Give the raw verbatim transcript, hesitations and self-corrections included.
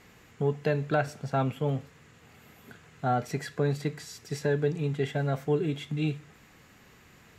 Note ten Plus na Samsung. At six point six seven inches siya na Full H D.